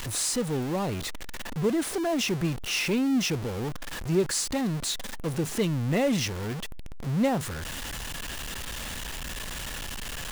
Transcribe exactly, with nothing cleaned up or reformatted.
of civil right. But if the measure be changeable, the extent of the thing measured never.